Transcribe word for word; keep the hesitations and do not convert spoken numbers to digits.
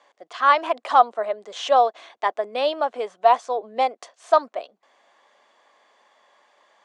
The time had come for him to show that the name of his vessel meant something.